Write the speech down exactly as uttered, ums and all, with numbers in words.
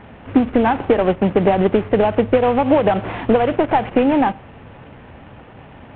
нанесена с первого сентября две тысячи двадцать первого года, говорится в сообщении на